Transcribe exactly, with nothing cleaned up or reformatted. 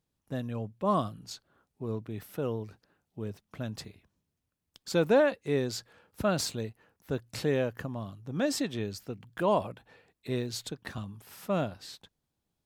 then your barns will be filled with plenty. So there is, firstly, the clear command. The message is that God is to come first.